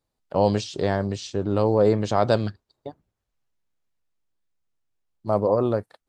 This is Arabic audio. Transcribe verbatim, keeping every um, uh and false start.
هو مش يعني مش اللي هو ايه، مش عدم. ما بقول لك